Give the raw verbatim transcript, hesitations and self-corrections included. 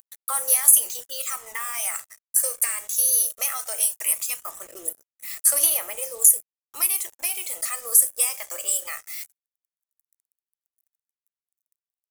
ตอนนี้สิ่งที่พี่ทำได้อ่ะคือการที่ไม่เอาตัวเองเปรียบเทียบกับคนอื่นคือพี่อ่ะไม่ได้รู้สึกไม่ได้ไม่ได้ถึงขั้นรู้สึกแย่กับตัวเองอ่ะ